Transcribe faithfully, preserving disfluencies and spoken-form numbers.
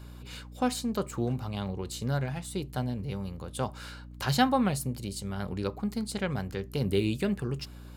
훨씬 더 좋은 방향으로 진화를 할 수 있다는 내용인 거죠. 다시 한번 말씀드리지만 우리가 콘텐츠를 만들 때 내 의견 별로